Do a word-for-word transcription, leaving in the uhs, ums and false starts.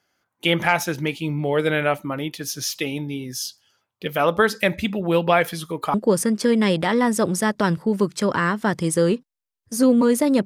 Game Pass is making more than enough money to sustain these developers and people will buy physical copies. Của sân chơi này đã lan rộng ra toàn khu vực châu Á và thế giới. Dù mới gia nhập